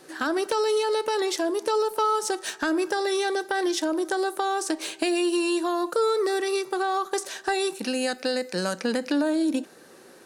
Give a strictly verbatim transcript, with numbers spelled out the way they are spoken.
Hamitaliana Banish, Hamitala Fasa, Hamitaliana Banish, Hamitala Fasa, hey, ho, good, no, he, Hey, little, little, little lady.